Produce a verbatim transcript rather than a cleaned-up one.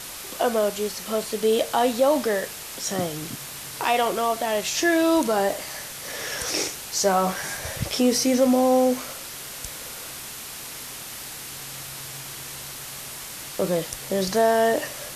emoji is supposed to be a yogurt thing. I don't know if that is true, but so can you see them all? Okay, there's that.